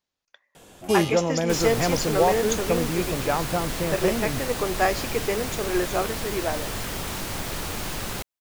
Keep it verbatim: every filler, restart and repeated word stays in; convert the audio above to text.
Aquestes llicències s'anomenen sovint jurídiques per l'efecte de contagi que tenen sobre les obres derivades.